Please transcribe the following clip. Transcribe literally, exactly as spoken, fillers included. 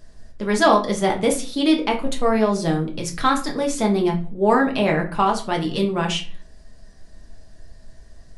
The result is that this heated equatorial zone is constantly sending up warm air caused by the inrush